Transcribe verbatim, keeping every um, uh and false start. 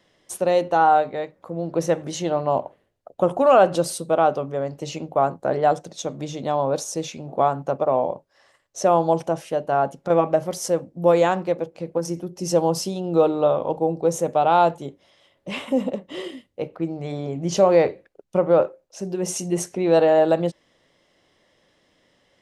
stretta che comunque si avvicinano. Qualcuno l'ha già superato, ovviamente, i cinquanta, gli altri ci avviciniamo verso i cinquanta, però siamo molto affiatati. Poi vabbè, forse vuoi anche perché quasi tutti siamo single o comunque separati. E quindi diciamo che proprio se dovessi descrivere la mia